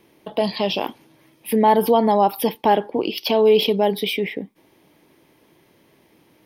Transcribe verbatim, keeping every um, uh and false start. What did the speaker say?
pęcherza. Zmarzła na ławce w parku i chciało jej się bardzo siusiu.